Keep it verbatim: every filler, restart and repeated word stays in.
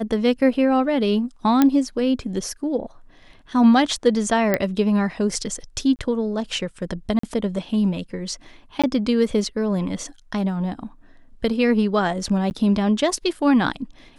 the vicar here already, on his way to the school. How much the desire of giving our hostess a teetotal lecture for the benefit of the haymakers had to do with his earliness, I don't know. But here he was when I came down just before nine,